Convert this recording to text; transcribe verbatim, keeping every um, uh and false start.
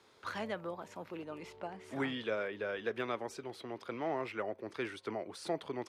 prêt d'abord à s'envoler dans l'espace. Hein. Oui, il a, il, a, il a bien avancé dans son entraînement. Hein. Je l'ai rencontré justement au centre d'entraînement